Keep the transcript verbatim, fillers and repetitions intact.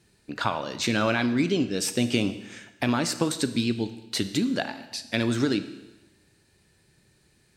in college, you know, and I'm reading this thinking, am I supposed to be able to do that? And it was really